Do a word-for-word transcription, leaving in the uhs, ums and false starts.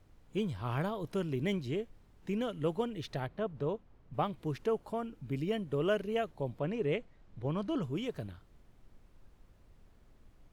ᱤᱧ ᱦᱟᱦᱟᱲᱟ ᱩᱛᱟᱹᱨ ᱞᱤᱱᱟᱹᱧ ᱡᱮ ᱛᱤᱱᱟᱹᱜ ᱞᱚᱜᱚᱱ ᱥᱴᱟᱨᱴᱟᱯ ᱫᱚ ᱵᱟᱝ ᱯᱩᱥᱴᱟᱹᱣ ᱠᱷᱚᱱ ᱵᱤᱞᱤᱭᱚᱱ ᱰᱚᱞᱟᱨ ᱨᱮᱭᱟᱜ ᱠᱳᱢᱯᱟᱱᱤ ᱨᱮ ᱵᱚᱱᱚᱫᱚᱞ ᱦᱩᱭ ᱟᱠᱟᱱᱟ ᱾